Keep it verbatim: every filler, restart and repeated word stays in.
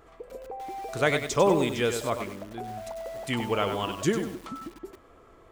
Because I could totally just fucking do what I want to do.